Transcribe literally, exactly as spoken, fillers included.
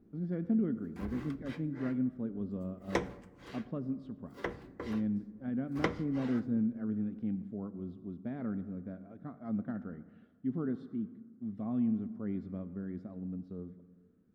I was gonna say, I tend to agree. Like, I think I think Dragonflight was a, a, a pleasant surprise, and I'm not saying that as in everything that came before it was was bad or anything like that. On the contrary, you've heard us speak volumes of praise about various elements of